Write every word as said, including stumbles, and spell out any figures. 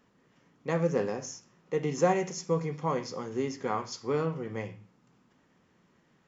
Nevertheless, the designated smoking points on these grounds will remain.